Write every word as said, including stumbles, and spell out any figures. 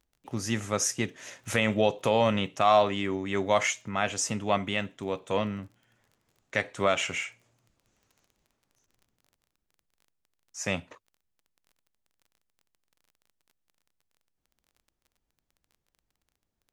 Inclusive a seguir vem o outono e tal, e eu, eu gosto mais assim do ambiente do outono. O que é que tu achas? Sim.